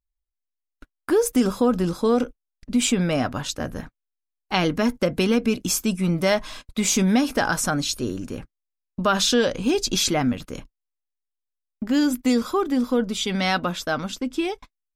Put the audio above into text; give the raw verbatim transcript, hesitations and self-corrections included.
Qız dilxor-dilxor düşünməyə başladı. Əlbəttə, belə bir isti gündə düşünmək də asan iş deyildi. Başı heç işləmirdi. Qız dilxor-dilxor düşünməyə başlamışdı ki,